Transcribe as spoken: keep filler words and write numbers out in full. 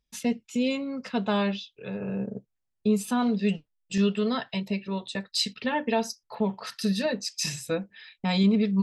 bahsettiğin kadar e, insan vücuduna entegre olacak çipler biraz korkutucu açıkçası. Yani yeni bir